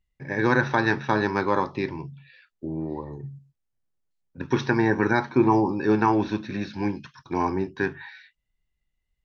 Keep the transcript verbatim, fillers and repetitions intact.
Agora falha, falha-me agora o termo. O, eh, depois também é verdade que eu não, eu não os utilizo muito, porque normalmente